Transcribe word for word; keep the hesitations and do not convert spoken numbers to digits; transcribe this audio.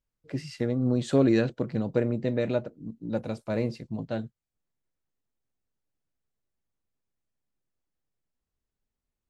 que sí se ven muy sólidas porque no permiten ver la, tra- la transparencia como tal.